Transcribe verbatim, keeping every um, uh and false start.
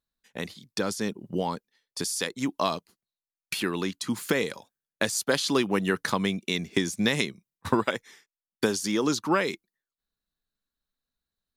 And he doesn't want to set you up purely to fail, especially when you're coming in his name, right? The zeal is great.